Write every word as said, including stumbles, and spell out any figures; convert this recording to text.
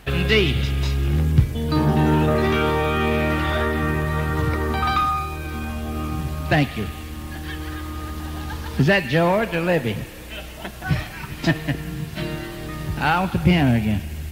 Indeed. Thank you. Is that George or Libby? I want the piano again.